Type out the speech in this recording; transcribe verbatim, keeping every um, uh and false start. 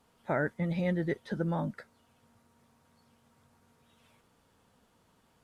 part and handed it to the monk.